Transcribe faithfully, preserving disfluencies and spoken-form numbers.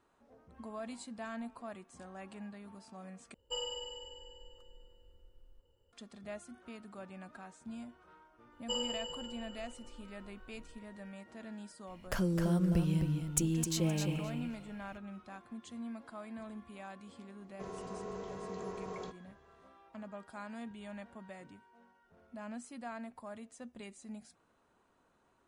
Govorit će Dane Korice, legenda jugoslovenske. četrdeset pet godina kasnije, njegovi rekordi na deset hiljada i pet hiljada metara nisu oboreni. Colombian D J. Na brojnim međunarodnim takmičenjima kao i na olimpijadi hiljadu devetsto sedamdeset druge. godine, a na Balkanu je bio nepobediv. Danas je Dane Korica predsjednik